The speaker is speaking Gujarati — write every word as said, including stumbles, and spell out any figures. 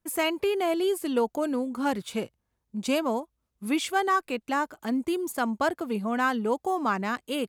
સેન્ટીનેલીઝ લોકોનું ઘર છે, જેઓ વિશ્વના કેટલાક અંતિમ સંપર્કવિહોણા લોકોમાંના એક